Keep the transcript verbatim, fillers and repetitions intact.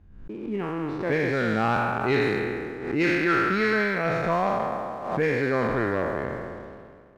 you know, things are not, if, if you're hearing us talk, things are going pretty well.